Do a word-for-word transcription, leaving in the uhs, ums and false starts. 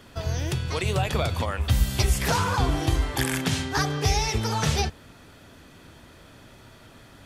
What do you like about corn? It's cold.